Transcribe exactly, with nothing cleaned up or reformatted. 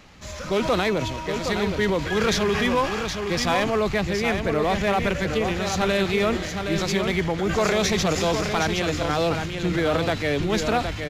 Colton Iverson, que está siendo un pívot muy resolutivo, que sabemos lo que hace bien, pero lo hace a la perfección y no se sale del guión. Y está siendo un equipo muy correoso y sobre todo para mí el entrenador Chus Vidorreta, que demuestra